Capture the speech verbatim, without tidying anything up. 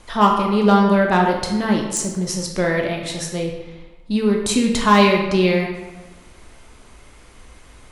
talk any longer about it tonight," said Missus Bird anxiously. "You were too tired, dear."